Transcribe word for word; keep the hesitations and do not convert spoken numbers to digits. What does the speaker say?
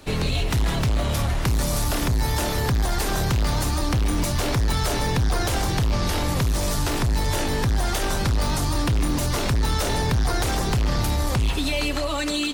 Я его не